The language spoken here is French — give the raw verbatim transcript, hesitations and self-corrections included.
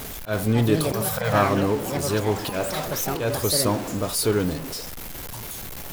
Avenue des Trois Frères Arnaud, zéro quatre, quatre cents Barcelonnette